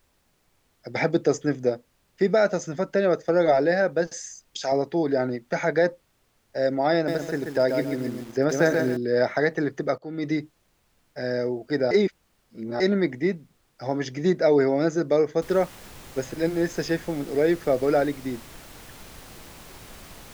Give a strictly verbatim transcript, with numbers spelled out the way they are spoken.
بحب التصنيف ده. في بقى تصنيفات تانية بتفرج عليها بس مش على طول، يعني في حاجات آه، معينة بس اللي بتعجبني منه، زي مثلا الحاجات اللي بتبقى كوميدي آه، وكده. ايه انمي جديد، هو مش جديد قوي، هو نازل بقاله فترة بس لاني لسه شايفه من قريب فبقول عليه جديد.